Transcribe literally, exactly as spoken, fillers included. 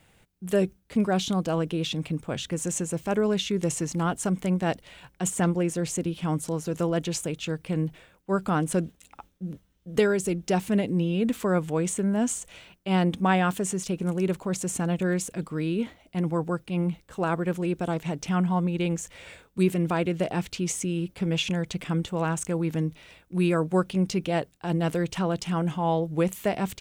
the congressional delegation can push, because this is a federal issue. This is not something that assemblies or city councils or the legislature can work on. So there is a definite need for a voice in this. And my office has taken the lead. Of course, the senators agree, and we're working collaboratively. But I've had town hall meetings. We've invited the F T C commissioner to come to Alaska. We've in, we are working to get another teletown hall with the F T C.